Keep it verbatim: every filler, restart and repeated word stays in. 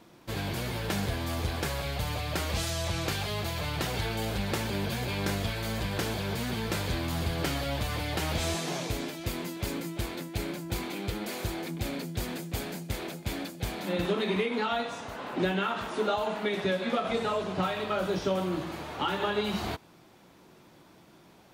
So eine Gelegenheit, in der Nacht zu laufen mit über viertausend Teilnehmern, das ist schon einmalig.